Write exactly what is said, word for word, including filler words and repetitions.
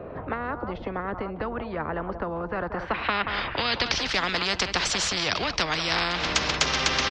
مع عقد اجتماعات دورية على مستوى وزارة الصحة وتكثيف عمليات التحسيسية والتوعية.